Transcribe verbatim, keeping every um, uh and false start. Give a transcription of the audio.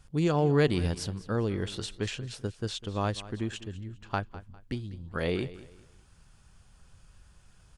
We already had some earlier suspicions that this device produced a new type of beam ray.